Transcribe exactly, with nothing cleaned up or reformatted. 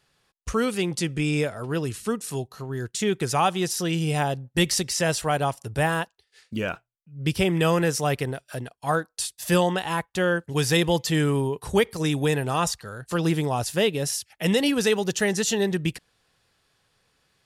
proving to be a really fruitful career too, because obviously he had big success right off the bat. Yeah. Became known as like an, an art film actor, was able to quickly win an Oscar for Leaving Las Vegas. And then he was able to transition into becoming